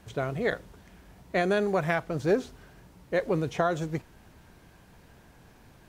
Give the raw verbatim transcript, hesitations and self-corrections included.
down here. And then what happens is, it, when the charges become